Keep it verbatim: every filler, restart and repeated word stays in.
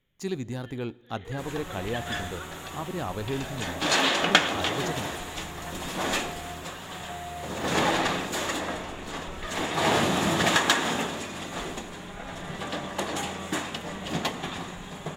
ചില വിദ്യാർത്ഥികൾ അധ്യാപകരെ കളിയാക്കിക്കൊണ്ട് അവരെ അവഹേളിക്കുന്നില്ല.